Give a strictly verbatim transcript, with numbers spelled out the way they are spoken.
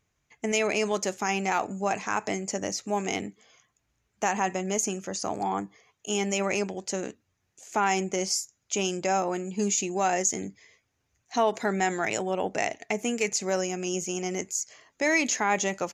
And they were able to find out what happened to this woman that had been missing for so long. And they were able to find this Jane Doe and who she was and help her memory a little bit. I think it's really amazing, and it's very tragic, of